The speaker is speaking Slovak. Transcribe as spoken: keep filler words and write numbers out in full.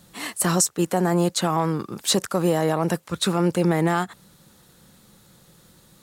sa ho spýta na niečo a on všetko vie a ja len tak počúvam tie mená.